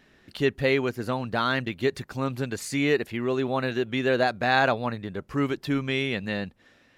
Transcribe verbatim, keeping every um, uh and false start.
The kid paid with his own dime to get to Clemson to see it. If he really wanted to be there that bad, I wanted him to prove it to me. And then